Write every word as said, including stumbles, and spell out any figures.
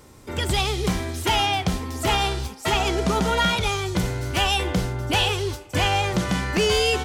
Sen, sen, sen, sen, kukulainen, sen, sen, sen, viit,